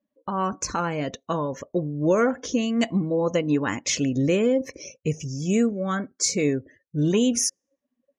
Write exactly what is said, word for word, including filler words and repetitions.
are tired of working more than you actually live, if you want to leave